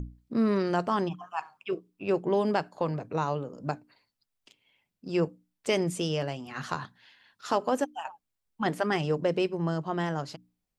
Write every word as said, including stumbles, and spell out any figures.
อืม แล้วตอนเนี้ยแบบยุคยุครุ่นแบบคนแบบเราหรือแบบยุคเจนซีอะไรอย่างเงี้ยค่ะเขาก็จะแบบเหมือนสมัยยุคเบบี้บูมเมอร์พ่อแม่เราใช่ไหม